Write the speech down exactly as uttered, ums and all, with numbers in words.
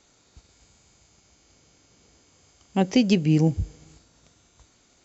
а ты дибил